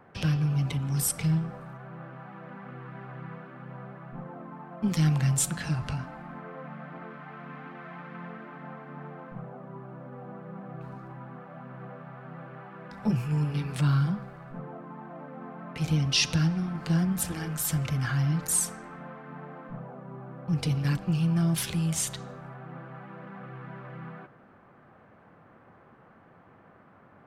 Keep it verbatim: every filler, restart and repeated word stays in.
Spannung in den Muskeln und deinem ganzen Körper. Und nun nimm wahr, wie die Entspannung ganz langsam den Hals und den Nacken hinauffließt.